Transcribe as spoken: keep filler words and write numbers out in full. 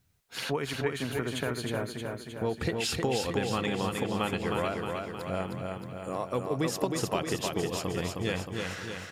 What is your prediction for the Chelsea? Well, Pitch Sport are a bit money on for the manager, right? Um, um, uh, are we sponsored by Pitch Sport or something? Yeah.